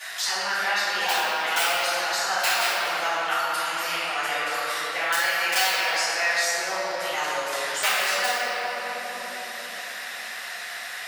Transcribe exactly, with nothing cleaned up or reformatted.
Salma Grasby, a la primera d'aquesta casada, recordaba una conferencia en Nueva York, dramática tras haber sido mutilado. Su agresor